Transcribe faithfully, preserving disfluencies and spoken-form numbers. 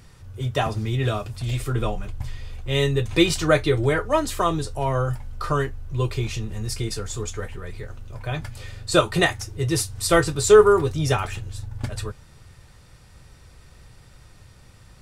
eight thousand made it up. It's easy for development. And the base directory of where it runs from is our current location, in this case our source directory right here. Okay, so connect. It just starts up a server with these options. That's where